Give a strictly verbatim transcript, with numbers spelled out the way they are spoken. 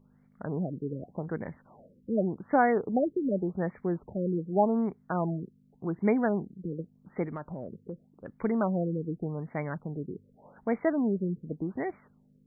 I only had to do that, thank goodness. Um, so most of my business was kind of running, um, was me running the seat of my pants, just putting my hand in everything and saying I can do this. We're seven years into the business,